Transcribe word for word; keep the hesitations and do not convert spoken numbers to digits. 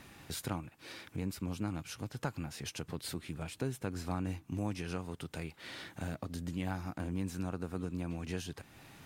strony. Więc można na przykład tak nas jeszcze podsłuchiwać. To jest tak zwany młodzieżowo tutaj od dnia, Międzynarodowego Dnia Młodzieży.